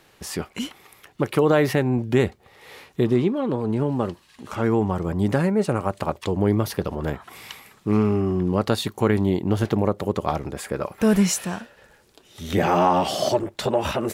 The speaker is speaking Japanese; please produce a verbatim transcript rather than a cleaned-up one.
ですよ。まあ、兄弟船で、で今の日本丸海王丸はにだいめじゃなかったかと思いますけどもね、うーん私これに乗せてもらったことがあるんですけど、どうでした？いやー本当の帆